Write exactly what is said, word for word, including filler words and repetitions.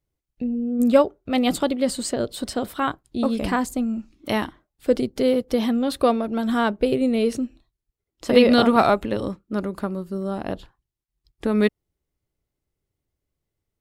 Mm, jo, men jeg tror, de bliver sorteret, sorteret fra i okay. castingen. Ja. Fordi det, det handler sgu om, at man har bedt i næsen. Så det er ikke noget, du har oplevet, når du er kommet videre, at du har mødt